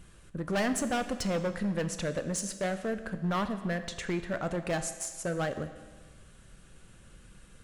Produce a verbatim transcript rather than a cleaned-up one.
But a glance about the table convinced her that Missus Fairford could not have meant to treat her other guests so lightly.